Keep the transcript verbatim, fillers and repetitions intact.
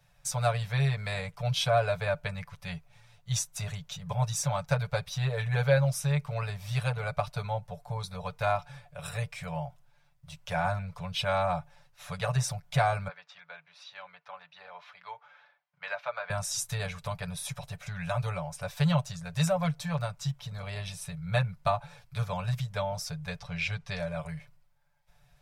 Son arrivée, mais Concha l'avait à peine écoutée. Hystérique, brandissant un tas de papiers, elle lui avait annoncé qu'on les virait de l'appartement pour cause de retard récurrent. « Du calme, Concha. Faut garder son calme, avait-il balbutié en mettant les bières au frigo. Mais la femme avait insisté, ajoutant qu'elle ne supportait plus l'indolence, la fainéantise, la désinvolture d'un type qui ne réagissait même pas devant l'évidence d'être jeté à la rue.